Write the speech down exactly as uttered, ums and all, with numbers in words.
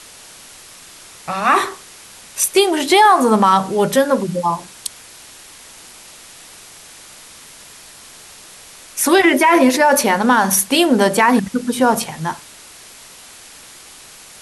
啊，Steam 是这样子的吗？我真的不知道。Switch 家庭是要钱的嘛？Steam 的家庭是不需要钱的。